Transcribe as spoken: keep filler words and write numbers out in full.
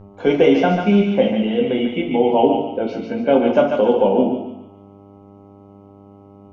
佢哋深知平嘢未必冇好，有時更加會執到寶。